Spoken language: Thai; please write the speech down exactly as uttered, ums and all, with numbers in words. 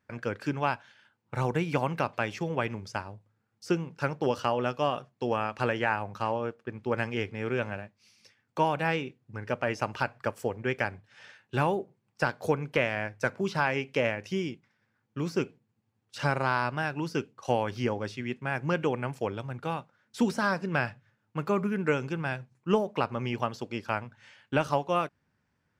มันเกิดขึ้นว่าเราได้ย้อนกลับไปช่วงวัยหนุ่มสาวซึ่งทั้งตัวเขาแล้วก็ตัวภรรยาของเขาเป็นตัวนางเอกในเรื่องอะไรก็ได้เหมือนกับไปสัมผัสกับฝนด้วยกันแล้วจากคนแก่จากผู้ชายแก่ที่รู้สึกชรามากรู้สึกห่อเหี่ยวกับชีวิตมากเมื่อโดนน้ำฝนแล้วมันก็สู้ซ่าขึ้นมามันก็รื่นเริงขึ้นมาโลกกลับมามีความสุขอีกครั้งแล้วเขาก็